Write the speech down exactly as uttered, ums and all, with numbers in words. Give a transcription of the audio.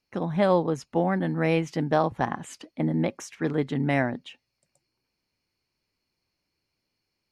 Hill was born and raised in Belfast in a mixed religion marriage.